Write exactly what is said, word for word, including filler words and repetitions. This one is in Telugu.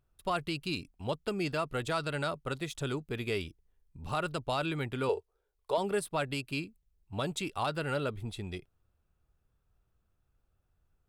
పార్టీకి మొత్తం మీద ప్రజాదరణ, ప్రతిష్ఠలు పెరిగాయి. భారత పార్లమెంటులో కాంగ్రెస్ పార్టీకి మంచి ఆదరణ లభించింది.